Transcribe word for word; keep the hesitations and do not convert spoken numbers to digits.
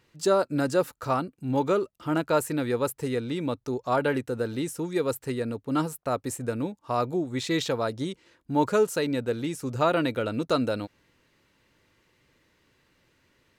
ಮಿರ್ಜಾ ನಜಫ್ ಖಾನ್ ಮೊಘಲ್ ಹಣಕಾಸಿನ ವ್ಯವಸ್ಥೆಯಲ್ಲಿ ಮತ್ತು ಆಡಳಿತದಲ್ಲಿ ಸುವ್ಯವಸ್ಥೆಯನ್ನು ಪುನಃಸ್ಥಾಪಿಸಿದನು ಹಾಗೂ ವಿಶೇಷವಾಗಿ ಮೊಘಲ್ ಸೈನ್ಯದಲ್ಲಿ ಸುಧಾರಣೆಗಳನ್ನು ತಂದನು.